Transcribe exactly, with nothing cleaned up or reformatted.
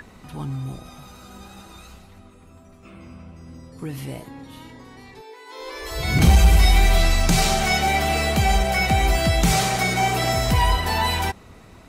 One more. Revenge.